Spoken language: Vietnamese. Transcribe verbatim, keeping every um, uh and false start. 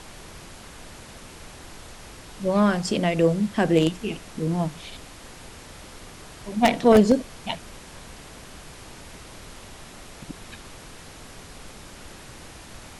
Đúng rồi, chị nói đúng, hợp lý chị ạ. Đúng rồi. Đúng vậy thôi giúp nhận.